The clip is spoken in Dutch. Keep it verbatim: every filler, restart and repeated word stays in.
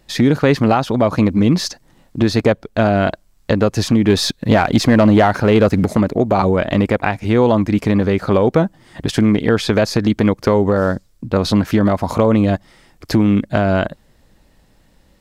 zuurig geweest. Mijn laatste opbouw ging het minst. Dus ik heb, uh, en dat is nu dus ja, iets meer dan een jaar geleden dat ik begon met opbouwen. En ik heb eigenlijk heel lang drie keer in de week gelopen. Dus toen ik mijn eerste wedstrijd liep in oktober, dat was dan de vier mijl van Groningen. Toen uh,